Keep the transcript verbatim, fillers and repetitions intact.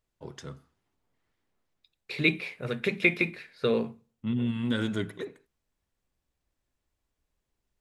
Laute. Klick, also klick, klick, klick, so. Mm, da sind so